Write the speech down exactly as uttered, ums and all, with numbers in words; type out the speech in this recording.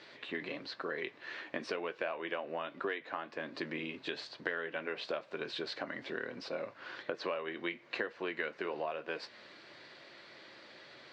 Secure game's great. And so with that, we don't want great content to be just buried under stuff that is just coming through. And so that's why we, we carefully go through a lot of this.